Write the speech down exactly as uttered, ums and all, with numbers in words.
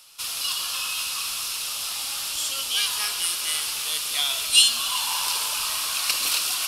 树面上人们的脚印。